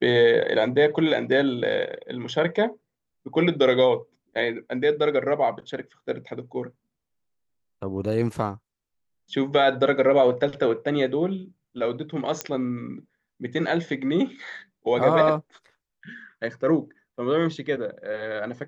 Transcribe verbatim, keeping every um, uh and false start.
الانديه كل الانديه ال- المشاركه بكل الدرجات، يعني انديه الدرجه الرابعه بتشارك في اختيار اتحاد الكوره. طب وده ينفع؟ شوف بقى الدرجه الرابعه والثالثه والثانيه دول لو اديتهم اصلا مئتين الف جنيه اه اه. وجبات هيختاروك. فالموضوع بيمشي كده. آه، انا